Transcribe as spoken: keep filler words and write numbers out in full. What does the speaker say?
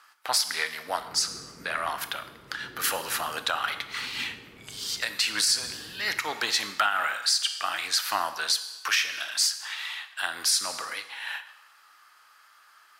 possibly only once thereafter, before the father died. And he was a little bit embarrassed by his father's pushiness and snobbery.